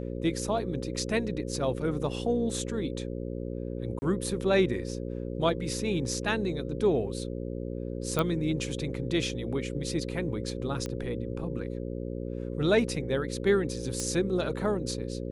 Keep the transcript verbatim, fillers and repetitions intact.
the excitement extended itself over the whole street, and groups of ladies might be seen standing at the doors, some in the interesting condition in which Missus Kenwigs had last appeared in public, relating their experiences of similar occurrences